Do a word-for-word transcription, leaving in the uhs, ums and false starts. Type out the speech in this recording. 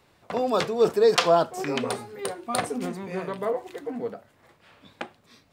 Uma, duas, três, quatro, cinco. Passa, não, não, não, não, não, não, não, não, não,